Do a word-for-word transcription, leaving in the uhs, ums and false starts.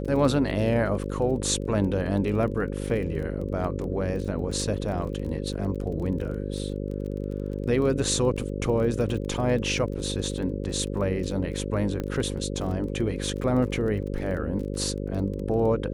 There was an air of cold splendor and elaborate failure about the wares that were set out in its ample windows. They were the sort of toys that a tired shop assistant displays and explains at Christmas time to exclamatory parents and bored